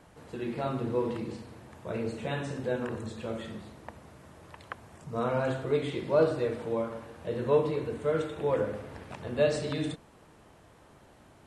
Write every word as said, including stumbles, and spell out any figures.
to become devotees by his transcendental instructions. Maharaj Parikshit was, therefore, a devotee of the first order, and thus he used to